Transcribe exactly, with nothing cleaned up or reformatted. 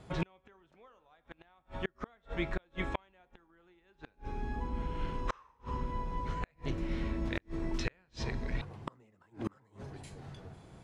to know if there was more to life, and now you're crushed because you find out there really isn't. Fantastic, man.